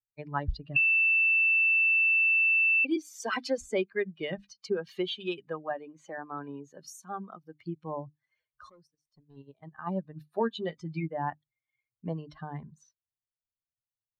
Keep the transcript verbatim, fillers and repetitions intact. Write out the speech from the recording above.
life together. It is such a sacred gift to officiate the wedding ceremonies of some of the people closest to me, and I have been fortunate to do that many times.